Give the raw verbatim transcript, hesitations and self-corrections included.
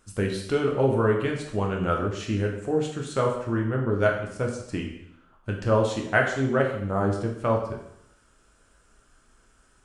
As they stood over against one another, she had forced herself to remember that necessity until she actually recognized and felt it.